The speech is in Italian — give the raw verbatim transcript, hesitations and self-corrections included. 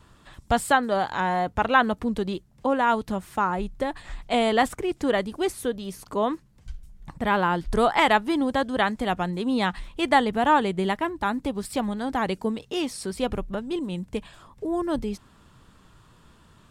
Passando a, parlando appunto di All Out of Fight, eh, la scrittura di questo disco, tra l'altro, era avvenuta durante la pandemia e dalle parole della cantante possiamo notare come esso sia probabilmente uno dei